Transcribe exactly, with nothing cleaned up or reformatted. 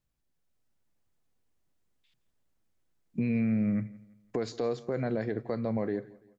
Mm, pues todos pueden elegir cuándo morir.